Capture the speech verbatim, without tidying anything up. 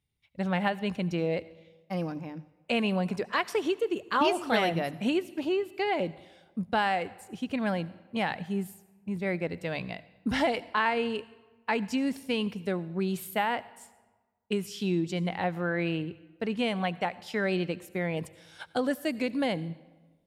And if my husband can do it, anyone can. Anyone can do it. Actually, he did the owl He's cleanse. really good. He's he's good, but he can really, yeah, he's he's very good at doing it. But I I do think the reset is huge in every, but again, like that curated experience. Alyssa Goodman